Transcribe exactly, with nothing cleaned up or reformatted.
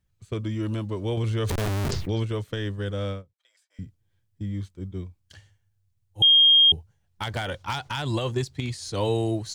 So do you remember what was your favorite, what was your favorite uh piece he, he used to do? Oh, I got it. I I love this piece so